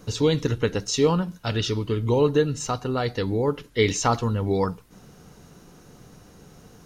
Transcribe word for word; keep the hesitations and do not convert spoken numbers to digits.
La sua interpretazione ha ricevuto il Golden Satellite Award e il Saturn Award.